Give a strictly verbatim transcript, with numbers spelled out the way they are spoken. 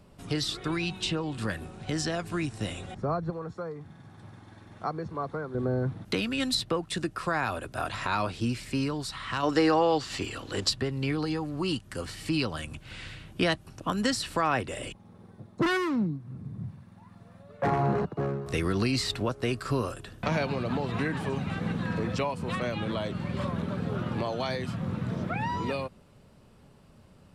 His three children, his everything. So I just want to say, I miss my family, man. Damien spoke to the crowd about how he feels, how they all feel. It's been nearly a week of feeling. Yet, on this Friday, they released what they could. I have one of the most beautiful and joyful family, like my wife, love.